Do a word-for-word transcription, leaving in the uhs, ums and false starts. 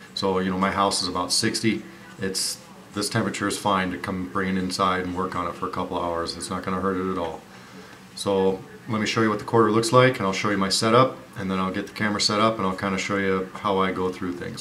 So, you know, my house is about sixty. It's this temperature is fine to come bring it inside and work on it for a couple of hours. It's not going to hurt it at all. So let me show you what the quarter looks like, and I'll show you my setup, and then I'll get the camera set up and I'll kind of show you how I go through things.